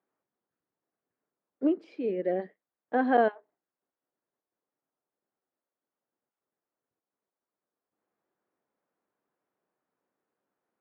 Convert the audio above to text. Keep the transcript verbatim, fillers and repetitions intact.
Mentira. Aham.